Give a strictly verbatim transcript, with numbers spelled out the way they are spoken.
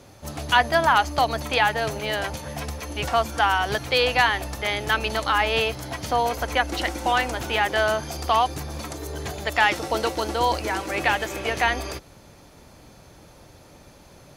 Ada lah, stok mesti ada punya. Because dah letih kan, dan nak minum air. So setiap checkpoint mesti ada stop dekat itu pondok-pondok yang mereka ada sediakan.